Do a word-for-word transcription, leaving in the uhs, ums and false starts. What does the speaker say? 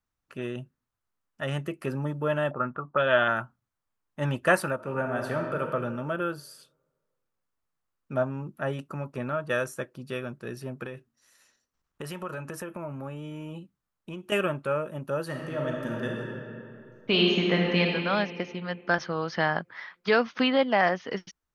que hay gente que es muy buena de pronto para, en mi caso, la programación, pero para los números van ahí como que no, ya hasta aquí llego, entonces siempre es importante ser como muy íntegro en todo, en todo sentido, ¿me entendés? Sí, sí te entiendo, ¿no? Es que sí me pasó, o sea, yo fui de las